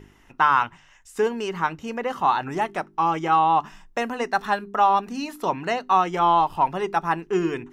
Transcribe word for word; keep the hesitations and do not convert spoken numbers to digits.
ต่างๆซึ่งมีทั้งที่ไม่ได้ขออนุญาตกับอย.เป็นผลิตภัณฑ์ปลอมที่สวมเลขอย.ของผลิตภัณฑ์อื่น